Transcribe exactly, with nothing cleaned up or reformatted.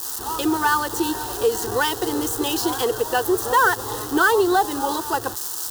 Immorality is rampant in this nation, and if it doesn't stop, nine eleven will look like a